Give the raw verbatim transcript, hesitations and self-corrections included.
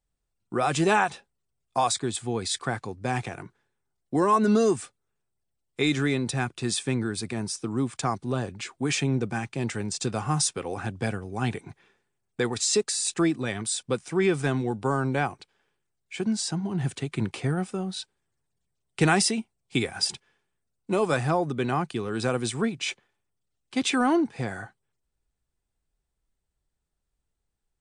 Roger that, Oscar's voice crackled back at him. We're on the move. Adrian tapped his fingers against the rooftop ledge, wishing the back entrance to the hospital had better lighting. There were six street lamps, but three of them were burned out. Shouldn't someone have taken care of those? Can I see? He asked. Nova held the binoculars out of his reach. Get your own pair.